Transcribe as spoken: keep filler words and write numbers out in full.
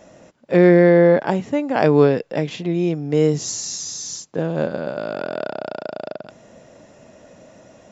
Er, I think I would actually miss the